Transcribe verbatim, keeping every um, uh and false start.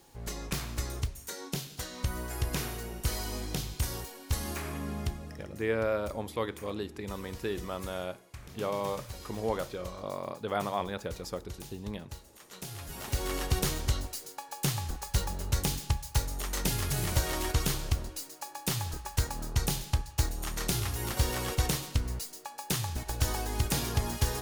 Det omslaget var lite innan min tid, men jag kommer ihåg att jag, det var en av anledningarna till att jag sökte till tidningen.